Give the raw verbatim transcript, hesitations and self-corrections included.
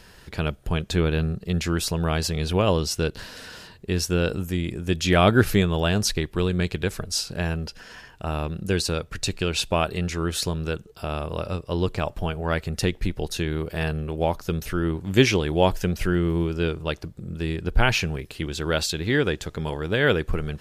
kind of point to it in, in Jerusalem Rising as well, is that is the, the, the geography and the landscape really make a difference. And um, there's a particular spot in Jerusalem that uh, a, a lookout point where I can take people to and walk them through, visually walk them through the like the, the, the Passion Week. He was arrested here, they took him over there, they put him in